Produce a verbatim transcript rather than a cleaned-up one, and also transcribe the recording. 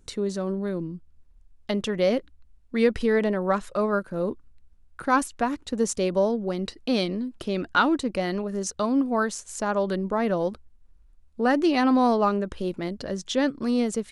to his own room, entered it, reappeared in a rough overcoat, crossed back to the stable, went in, came out again with his own horse saddled and bridled, led the animal along the pavement as gently as if